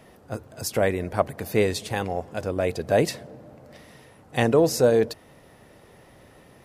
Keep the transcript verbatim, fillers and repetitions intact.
Australian Public Affairs Channel at a later date, and also